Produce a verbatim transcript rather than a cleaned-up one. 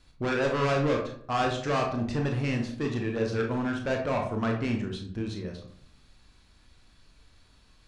Wherever I looked, eyes dropped and timid hands fidgeted as their owners backed off from my dangerous enthusiasm.